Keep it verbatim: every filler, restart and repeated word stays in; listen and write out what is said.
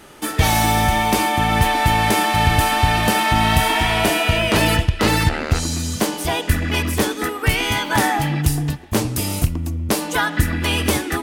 Take me to the river, drop me in the